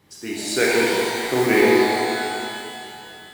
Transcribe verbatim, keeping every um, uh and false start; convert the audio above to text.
The second coding